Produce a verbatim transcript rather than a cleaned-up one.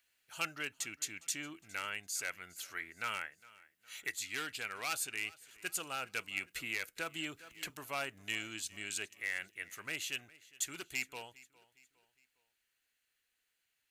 one hundred, two two two, nine seven three nine. It's your generosity that's allowed W P F W to provide news, music, and information to the people